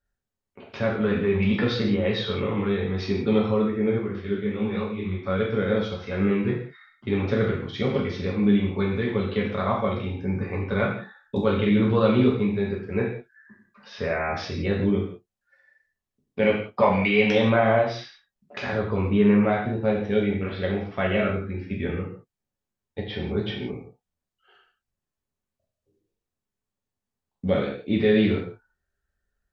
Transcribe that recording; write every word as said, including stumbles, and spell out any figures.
Claro, lo, lo idílico sería eso, ¿no? Hombre, me siento mejor diciendo que prefiero que no me odien mis padres, pero claro, socialmente tiene mucha repercusión, porque si eres un delincuente en cualquier trabajo al que intentes entrar o cualquier grupo de amigos que intentes tener, o sea, sería duro. Pero conviene más, claro, conviene más que tus padres te odien, pero sería como fallar al principio, ¿no? Es chungo, es chungo. Vale, y te digo.